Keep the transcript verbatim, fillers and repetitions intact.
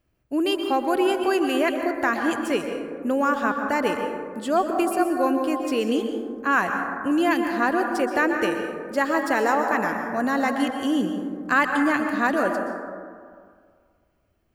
ᱩᱱᱤ ᱠᱷᱚᱵᱚᱨᱤᱭᱟᱹ ᱠᱚᱭ ᱞᱟᱹᱭᱟᱫ ᱠᱚ ᱛᱟᱦᱮᱸᱫ ᱡᱮ ᱱᱚᱣᱟ ᱦᱟᱯᱛᱟᱨᱮ ᱡᱚᱜᱽ ᱫᱤᱥᱚᱢ ᱜᱚᱢᱠᱮ ᱪᱮᱱᱤ ᱟᱨ ᱩᱱᱤᱭᱟᱜ ᱜᱷᱟᱨᱚᱸᱡᱽ ᱪᱮᱛᱟᱱ ᱛᱮ ᱡᱟᱦᱟᱸ ᱪᱟᱞᱟᱣ ᱟᱠᱟᱱᱟ ᱚᱱᱟ ᱞᱟᱹᱜᱤᱫ ᱤᱧ ᱟᱨ ᱤᱧᱟᱹᱜ ᱜᱷᱟᱨᱚᱸᱡᱽ